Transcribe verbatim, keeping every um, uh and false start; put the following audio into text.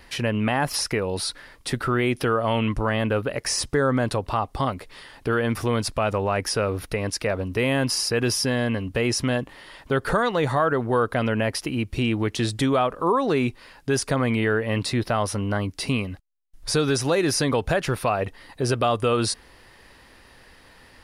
and math skills to create their own brand of experimental pop punk. They're influenced by the likes of Dance Gavin Dance, Citizen, and Basement. They're currently hard at work on their next E P, which is due out early this coming year in two thousand nineteen. So this latest single, Petrified, is about those